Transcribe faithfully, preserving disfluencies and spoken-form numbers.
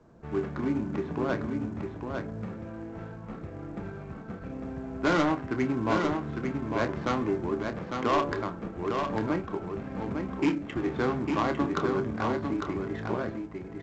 with green display, green display. There are three models, three red sandalwood, red sandalwood, dark sandalwood, dark or maple wood, or maple, each with its own vibrant coloured L C D display.